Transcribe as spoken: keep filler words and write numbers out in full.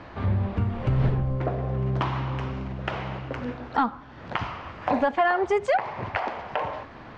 Aa, Zafer amcacığım.